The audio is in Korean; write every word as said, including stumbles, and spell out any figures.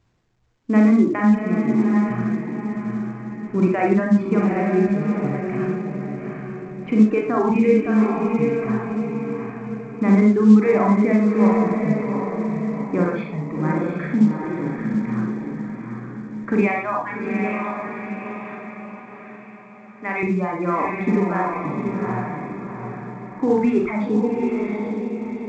나는 남편을 사랑한다. 우리가 이런 지경까지 있지 않을까. 주님께서 우리를 떠나셨습니다. 나는 눈물을 억제할 수 없었고 여러 시간 동안 큰 눈물을 흘렸습니다. 그리하여 나를 위하여 기도가 호흡이 다시